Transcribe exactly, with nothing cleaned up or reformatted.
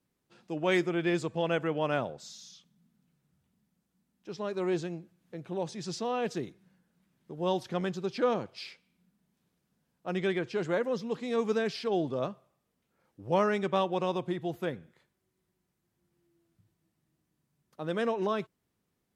the way that it is upon everyone else. Just like there is in, in Colossae society. The world's come into the church. And you're going to get a church where everyone's looking over their shoulder, worrying about what other people think. And they may not like